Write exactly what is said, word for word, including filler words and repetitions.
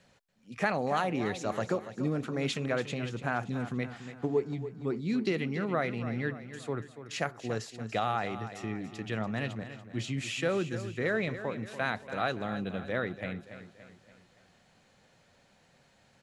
you kind of lie to yourself, like, oh, new information, got to change the path, new information. But what you what you did in your writing and your sort of checklist guide to, to general management was you showed this very important fact that I learned in a very painful